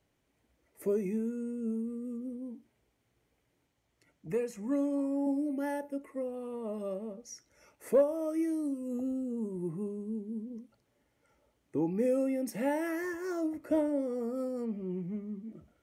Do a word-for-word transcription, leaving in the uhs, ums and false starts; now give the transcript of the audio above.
for you. There's room at the cross for you. Though millions have come